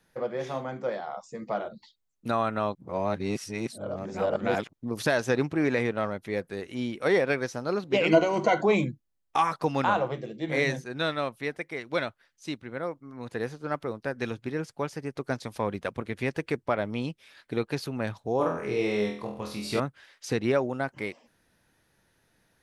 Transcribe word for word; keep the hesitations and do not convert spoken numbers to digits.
A partir de ese momento ya, sin parar. No, no, Boris, sí, Era no, no, no, Mister o sea, sería un privilegio enorme, fíjate. Y, oye, regresando a los ¿Y Beatles, no te gusta Queen? ah, cómo Ah, no. los Beatles, dime, dime. Es, no, no, fíjate que, bueno, sí, primero me gustaría hacerte una pregunta. De los Beatles, ¿cuál sería tu canción favorita? Porque fíjate que para mí, creo que su mejor eh, composición sería una que